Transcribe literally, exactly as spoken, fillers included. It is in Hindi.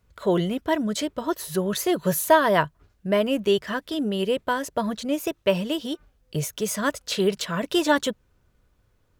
खोलने पर मुझे बहुत जोर से गुस्सा आया। मैंने देखा कि मेरे पास पहुँचने से पहले ही इसके साथ छेड़छाड़ की जा चुकी।